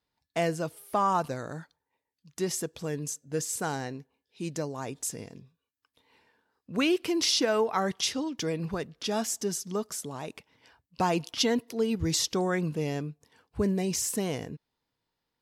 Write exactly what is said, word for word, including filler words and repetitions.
as a father disciplines the son he delights in. We can show our children what justice looks like by gently restoring them when they sin.